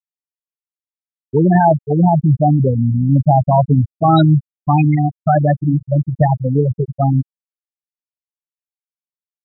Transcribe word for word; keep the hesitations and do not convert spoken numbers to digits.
We're gonna have we're gonna have some fun today. We're gonna talk all things fun, finance, private equity, venture capital, real estate funds.